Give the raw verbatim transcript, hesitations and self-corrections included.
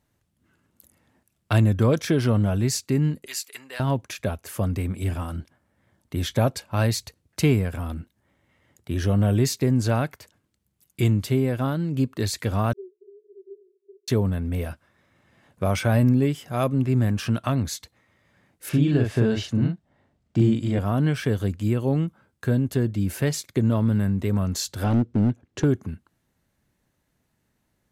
Eine deutsche Journalistin ist in der Hauptstadt von dem Iran. Die Stadt heißt Teheran. Die Journalistin sagt, in Teheran gibt es gerade Optionen mehr. Wahrscheinlich haben die Menschen Angst. Viele fürchten, die iranische Regierung könnte die festgenommenen Demonstranten töten.